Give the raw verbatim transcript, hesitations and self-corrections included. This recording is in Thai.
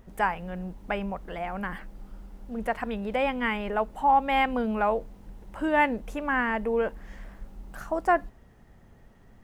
จ่ายเงินไปหมดแล้วนะมึงจะทำอย่างนี้ได้ยังไงแล้วพ่อแม่มึงแล้วเพื่อนที่มาดูเขาจะ